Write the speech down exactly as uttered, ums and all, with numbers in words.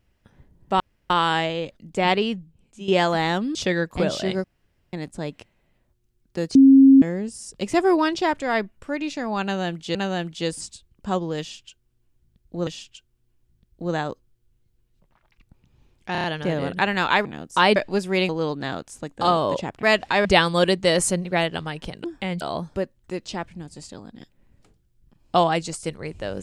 by Daddy D L M, Sugar Quilly. And, Sugar, and it's like the two chapters, except for one chapter. I'm pretty sure one of them, one of them just published, published without. I don't know. I don't know. I notes. I was reading little notes like the, oh, the chapter. Read. I downloaded this and read it on my Kindle, and but the chapter notes are still in it. Oh, I just didn't read those.